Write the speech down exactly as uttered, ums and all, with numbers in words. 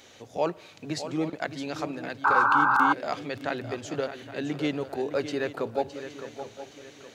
xool gis juróomi at yi nga xam ne nag kii di Ahmed Talib Bensouda liggéey na ko ci rek bopp